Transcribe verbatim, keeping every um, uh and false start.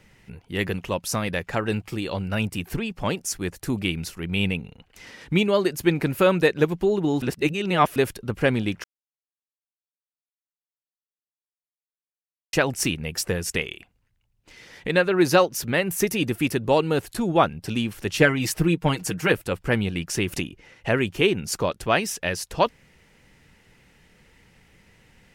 Jurgen Klopp's side are currently on ninety-three points with two games remaining. Meanwhile, it's been confirmed that Liverpool will lift the Premier League Chelsea next Thursday. In other results, Man City defeated Bournemouth two one to leave the Cherries three points adrift of Premier League safety. Harry Kane scored twice as Tottenham